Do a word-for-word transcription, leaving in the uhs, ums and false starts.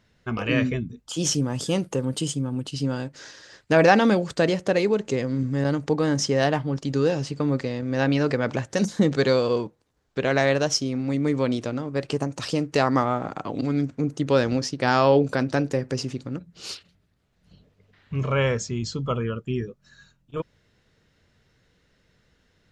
Una marea de gente. Muchísima gente, muchísima, muchísima. La verdad no me gustaría estar ahí porque me dan un poco de ansiedad las multitudes, así como que me da miedo que me aplasten, pero, pero la verdad sí, muy, muy bonito, ¿no? Ver que tanta gente ama a un, un tipo de música o un cantante específico, ¿no? Re, sí, súper divertido.